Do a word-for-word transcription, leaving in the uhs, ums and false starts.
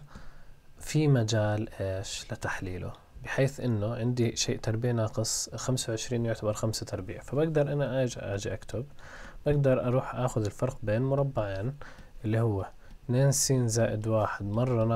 في مجال إيش لتحليله، بحيث إنه عندي شيء تربيع ناقص خمسة وعشرين يعتبر خمسة تربيع، فبقدر أنا أجي, أجي أكتب، بقدر أروح أخذ الفرق بين مربعين اللي هو اثنين س زائد واحد مرة